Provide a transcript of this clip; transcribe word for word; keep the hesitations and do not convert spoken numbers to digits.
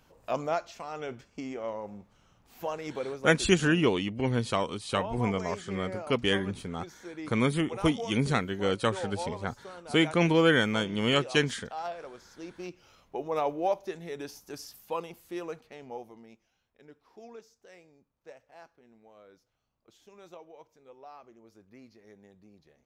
I'm not trying to be um funny, but it was like 但其实有一部分小小部分的老师呢，他个别人群呢，可能就会影响这个教师的形象，所以更多的人呢，你们要坚持。But when I walked in here, this this funny feeling came over me, and the coolest thing that happened was, as soon as I walked in the lobby, there was a D J in there DJing.